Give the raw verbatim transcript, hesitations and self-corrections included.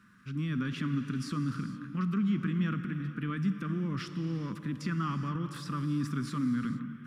важнее, да, чем на традиционных рынках. Может, другие примеры приводить того, что в крипте наоборот в сравнении с традиционными рынками.